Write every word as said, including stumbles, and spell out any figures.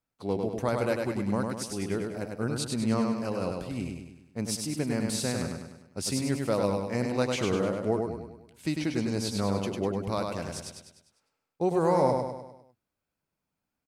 Global private equity markets leader at Ernst and Young L L P, and Stephen M. Salmon, a senior fellow and lecturer at Wharton, featured in this Knowledge at Wharton podcast. Overall,